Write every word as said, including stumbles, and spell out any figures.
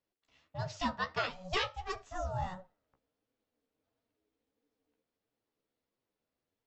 Ну все, пока, я тебя целую.